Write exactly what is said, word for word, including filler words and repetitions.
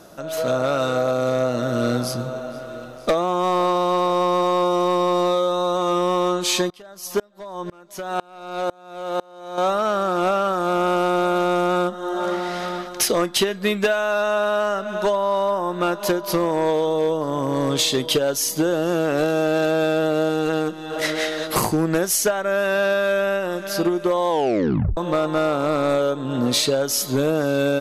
نفس شکست قامتم تا که دیدم قامت تو شکسته، خون سرت رو دامنم نشسته.